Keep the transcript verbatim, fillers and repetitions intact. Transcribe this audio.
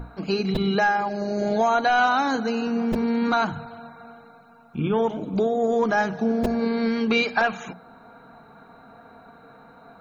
إلا ولا ذمة يرضونكم بأفواههم